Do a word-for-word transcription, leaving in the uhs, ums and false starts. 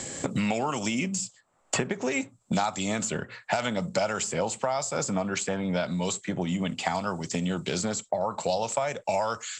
More leads, typically not the answer. Having a better sales process and understanding that most people you encounter within your business are qualified, are